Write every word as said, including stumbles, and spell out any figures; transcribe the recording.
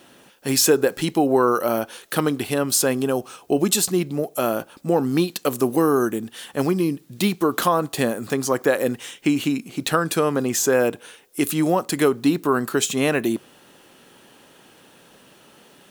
He said that people were uh, coming to him saying, you know, well, we just need more, uh, more meat of the word, and, and we need deeper content and things like that. And he, he, he turned to him and he said, if you want to go deeper in Christianity,